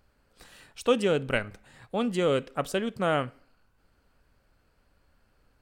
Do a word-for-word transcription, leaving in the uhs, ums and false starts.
Что делает бренд? Он делает абсолютно